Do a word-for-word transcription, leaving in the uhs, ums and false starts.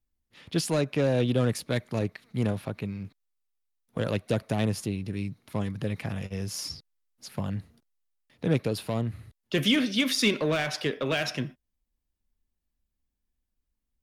Just like uh, you don't expect, like, you know, fucking, what, like Duck Dynasty to be funny, but then it kind of is. It's fun. They make those fun. If you you've seen Alaskan Alaskan